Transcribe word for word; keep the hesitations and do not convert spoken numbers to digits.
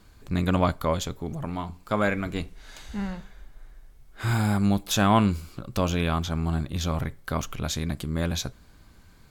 Niin kuin vaikka olisi joku varmaan kaverinakin. Mm. Mutta se on tosiaan semmoinen iso rikkaus kyllä siinäkin mielessä.